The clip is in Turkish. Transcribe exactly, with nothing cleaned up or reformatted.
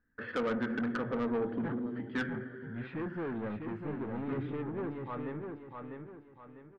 İşte bence senin kafana da oturdu bu fikir. Bir şey söyleyeceğim. Kesinlikle bunu yaşayabiliriz. Pandemi, pandemi, pandemi.